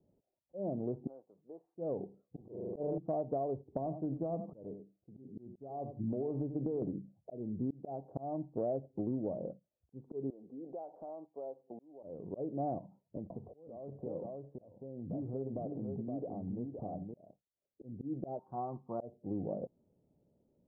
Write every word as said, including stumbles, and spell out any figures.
And listeners of this show will get a thirty-five dollars sponsored job credit to give your jobs more visibility at Indeed.com slash Blue Wire. Just go to Indeed.com slash Blue Wire right now and support our show. Our show saying you heard about Indeed on this podcast. Indeed.com slash Blue Wire.